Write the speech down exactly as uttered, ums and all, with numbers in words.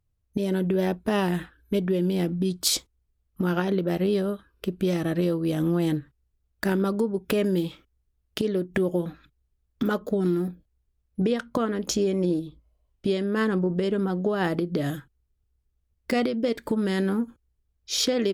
Nino dwe apar me dwe me abic mwaka alip aryo ki pyeraryo wiye angwen ka ma gubu keme ki lutuku ma kunu byek kono tye ni pyem man obedo magwar adada kadi bed kumeno Shelley